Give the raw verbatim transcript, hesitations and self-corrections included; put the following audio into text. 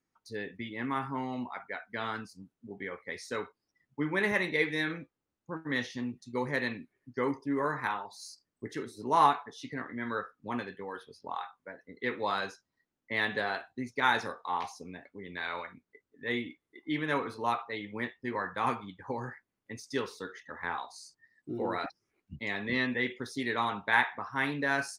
to be in my home. I've got guns and we'll be okay. So we went ahead and gave them permission to go ahead and go through our house, which it was locked, but she couldn't remember if one of the doors was locked, but it was. And uh, these guys are awesome that we know. And they, even though it was locked, they went through our doggy door and still searched our house mm. for us. And then they proceeded on back behind us